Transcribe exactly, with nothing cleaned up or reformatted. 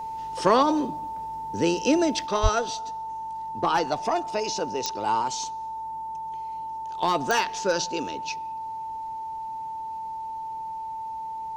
From the image caused by the front face of this glass of that first image.